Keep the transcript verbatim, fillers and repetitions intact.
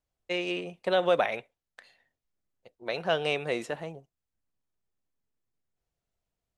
cái cái đó với bạn, bản thân em thì sẽ thấy